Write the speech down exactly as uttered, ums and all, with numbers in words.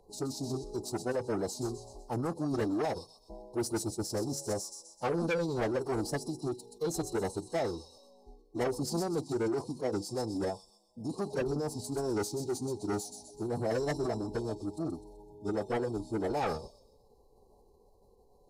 se exhortó a la población a no acudir al lugar, pues los especialistas aún deben evaluar con exactitud el sector afectado. La Oficina Meteorológica de Islandia dijo que había una fisura de doscientos metros en las laderas de la montaña Krútur, de la cual emergió la lava.